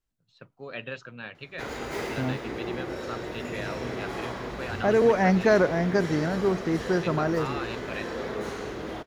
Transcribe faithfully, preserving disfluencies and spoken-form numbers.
सबको एड्रेस करना है, ठीक है? है कि मेरी मैं आप स्टेज पे आओ या फिर कोई अनाउंस। अरे वो एंकर एंकर चाहिए ना जो स्टेज पे संभाले। हाँ एंकर है।